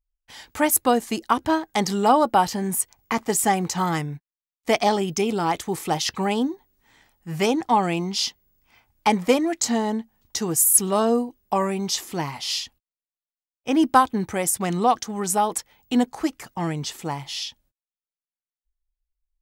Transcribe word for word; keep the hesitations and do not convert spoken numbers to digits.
Press both the upper and lower buttons at the same time. The L E D light will flash green, then orange, and then return to a slow orange flash. Any button press when locked will result in a quick orange flash.